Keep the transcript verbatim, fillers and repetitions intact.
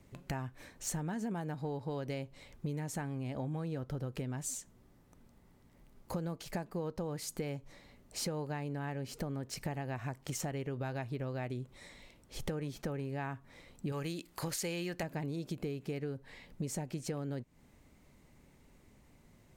た様々な方法で皆さんへ思いを届けます。この企画を通して障害のある人の力が発揮される場が広がり、一人一人がより個性豊かに生きていける三崎町の